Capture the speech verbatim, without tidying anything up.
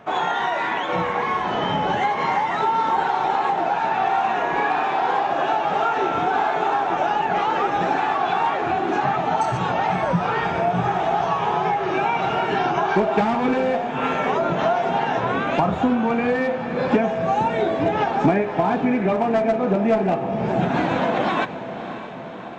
तो क्या बोले, परसों बोले कि मैं पांच मिनट गड़बड़ नहीं करता, जल्दी आ जाता हूं।